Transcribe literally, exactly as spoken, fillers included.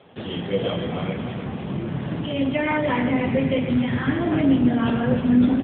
ဒီပြောပြပေးပါတယ်။ကျေးဇူးတင်ပါတယ်ပြည်သူများအားလုံးပဲမင်္ဂလာပါလို့